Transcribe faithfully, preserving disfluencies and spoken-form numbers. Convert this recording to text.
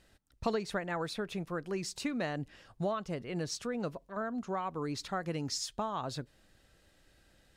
Police right now are searching for at least two men wanted in a string of armed robberies targeting spas.